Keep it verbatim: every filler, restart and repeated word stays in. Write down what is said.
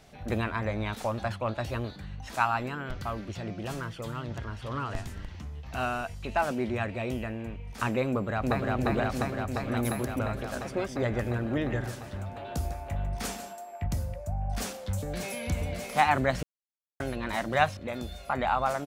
dengan adanya kontes-kontes yang skalanya kalau bisa dibilang nasional internasional ya, uh, kita lebih dihargain. Dan ada yang beberapa beberapa beberapa, beberapa, beberapa menyebut bahwa kita sejajar dengan builder. Kayak airbrush dengan airbrush, dan pada awalan